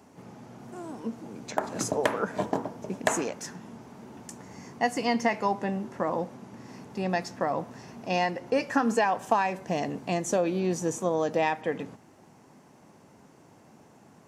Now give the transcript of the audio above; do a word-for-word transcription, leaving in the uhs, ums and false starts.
Let me turn this over so you can see it. That's the N-Tec Open Pro, D M X Pro, and it comes out five pin, and so you use this little adapter to